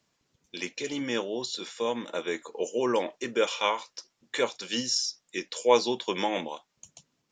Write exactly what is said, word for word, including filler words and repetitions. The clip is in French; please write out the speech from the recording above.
Les Calimeros se forment avec Roland Eberhardt, Kurt Wyss et trois autres membres.